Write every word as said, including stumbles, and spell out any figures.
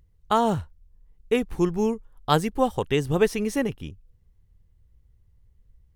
আহ! এই ফুলবোৰ আজি পুৱা সতেজভাৱে ছিঙিছে নেকি?